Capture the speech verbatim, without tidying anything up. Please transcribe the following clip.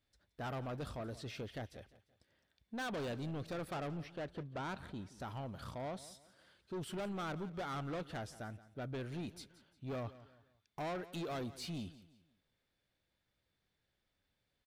درآمد خالص شرکته. نباید این نکته رو فراموش کرد که برخی سهام خاص که اصولاً مربوط به املاک هستند و به ریت یا آر ای آی تی